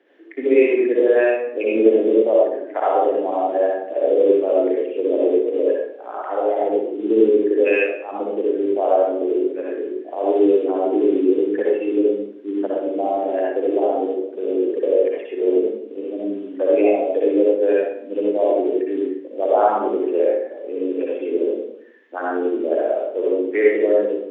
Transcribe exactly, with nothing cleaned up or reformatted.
கீழே இருக்கிற எங்களுக்கு சாதகமான உள்ளே இருக்கிற அமைச்சர்கள் பாராளுமன்ற இருக்கிறது அவர்கள் நாடுகளில் கட்சியிலும் சம்பந்தமான பெரும்பான்மை இருக்கிற கட்சிகளும் இன்னும் சரியான தெளிவற்ற நிலைப்பாடுகளுக்கு வராமல் இருக்கிற கட்சிகளும் நாங்கள் தொடர்ந்து பேசுவார்கள்.